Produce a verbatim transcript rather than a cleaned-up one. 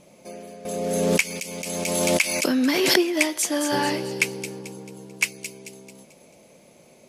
But maybe that's a lie.